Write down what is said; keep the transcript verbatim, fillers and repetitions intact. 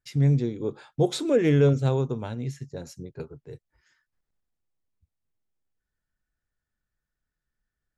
치명적이고 목숨을 잃는 사고도 많이 있었지 않습니까 그때?